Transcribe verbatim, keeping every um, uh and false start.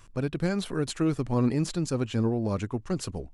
but it depends for its truth upon an instance of a general logical principle,